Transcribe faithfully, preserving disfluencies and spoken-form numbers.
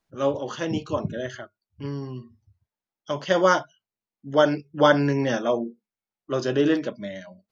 เราเอาแค่นี้ก่อนก็ได้ครับ อืม เอาแค่ว่า วัน วันหนึ่งเนี่ย เรา เราจะได้เล่นกับแมว